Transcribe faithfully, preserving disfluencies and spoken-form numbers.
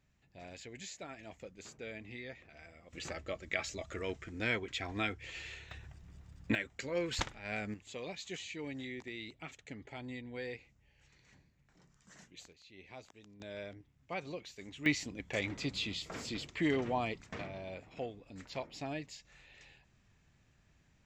Uh, so we're just starting off at the stern here. Uh, obviously I've got the gas locker open there, which I'll now now close. Um, so that's just showing you the aft companionway. Obviously she has been, um, by the looks of things, recently painted. She's, she's pure white uh, hull and top sides.